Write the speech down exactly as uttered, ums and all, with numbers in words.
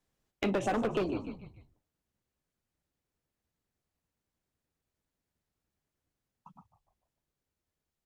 Empezaron pequeños.